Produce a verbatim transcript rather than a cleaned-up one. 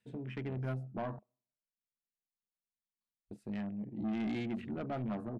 Bu şekilde biraz daha yani iyi, iyi geçirdiler. Ben biraz daha